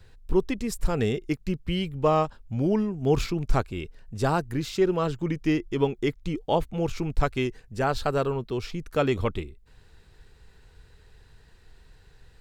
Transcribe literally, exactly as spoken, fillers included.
প্রতিটি স্থানে একটি পিক বা মূল মরসুম থাকে, যা গ্রীষ্মের মাসগুলিতে এবং একটি অফ মরসুম থাকে, যা সাধারণত শীতকালে ঘটে।